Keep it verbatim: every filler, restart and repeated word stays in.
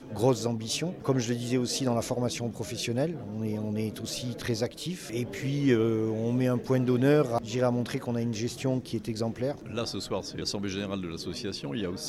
grosses ambitions. Comme je le disais aussi dans la formation professionnelle, on est, on est aussi très actif. Et puis euh, on met un point d'honneur à, à montrer qu'on a une gestion qui est exemplaire. Là ce soir c'est l'Assemblée Générale de l'association. Il y a aussi